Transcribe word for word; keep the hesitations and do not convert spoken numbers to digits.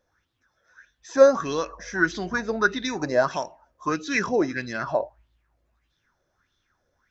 三合是宋徽宗的第六个年号和最后一个年号。